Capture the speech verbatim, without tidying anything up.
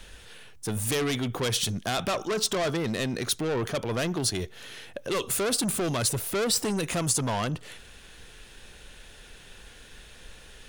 It's a very good question, uh, but let's dive in and explore a couple of angles here. Look, first and foremost, the first thing that comes to mind